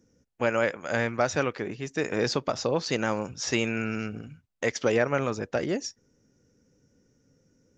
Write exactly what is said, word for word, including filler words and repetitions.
Bueno, eh, en base a lo que dijiste, eso pasó sin, au- sin explayarme en los detalles.